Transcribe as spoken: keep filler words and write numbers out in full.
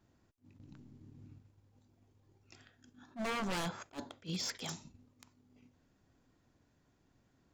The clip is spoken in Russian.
новое в подписке